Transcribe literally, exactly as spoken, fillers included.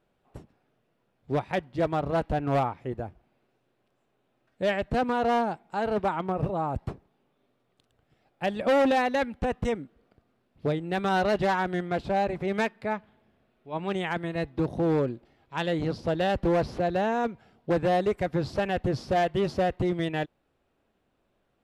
وحج مرة واحدة، اعتمر أربع مرات، الأولى لم تتم وإنما رجع من مشارف مكة ومنع من الدخول عليه الصلاة والسلام، وذلك في السنة السادسة من